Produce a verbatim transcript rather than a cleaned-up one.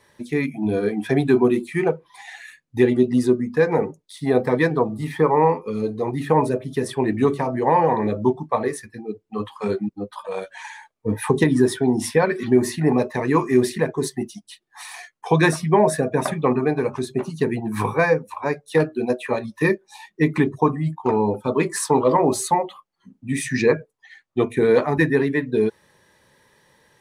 Une, une famille de molécules dérivées de l'isobutène qui interviennent dans, différents, euh, dans différentes applications. Les biocarburants, on en a beaucoup parlé, c'était notre, notre, notre euh, focalisation initiale, mais aussi les matériaux et aussi la cosmétique. Progressivement, on s'est aperçu que dans le domaine de la cosmétique, il y avait une vraie, vraie quête de naturalité et que les produits qu'on fabrique sont vraiment au centre du sujet. Donc, euh, un des dérivés de